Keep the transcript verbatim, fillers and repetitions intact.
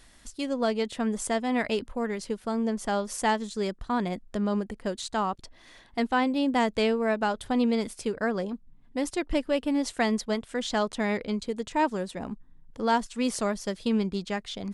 rescue the luggage from the seven or eight porters who flung themselves savagely upon it the moment the coach stopped, and finding that they were about twenty minutes too early, Mister Pickwick and his friends went for shelter into the traveler's room, the last resource of human dejection.